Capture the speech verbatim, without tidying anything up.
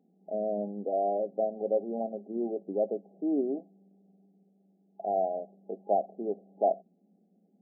And uh, then whatever you want to do with the other two, uh, for slot two of slot